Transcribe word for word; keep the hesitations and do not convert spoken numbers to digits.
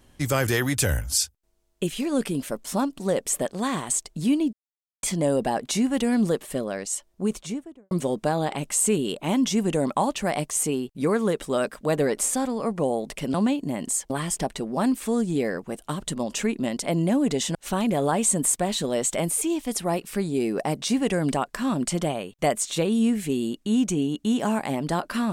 fifty-five day returns. If you're looking for plump lips that last, you need to know about Juvederm lip fillers. With Juvederm Volbella X C and Juvederm Ultra X C, your lip look, whether it's subtle or bold, can no maintenance. Last up to one full year with optimal treatment and no additional. Find a licensed specialist and see if it's right for you at Juvederm dot com today. That's J U V E D E R M dot com.